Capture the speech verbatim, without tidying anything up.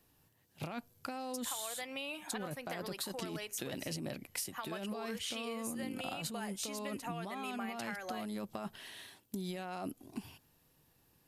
Rakkaus, suuret päätökset liittyen esimerkiksi työnvaihtoon, asuntoon, maanvaihtoon jopa. Ja